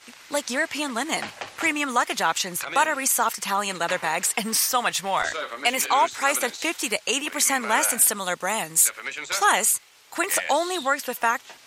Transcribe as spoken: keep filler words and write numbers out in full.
Like European linen, premium luggage options, buttery soft Italian leather bags, and so much more. So and it's all priced at fifty to eighty percent less than similar brands. Plus, Quince yeah. only works with fact...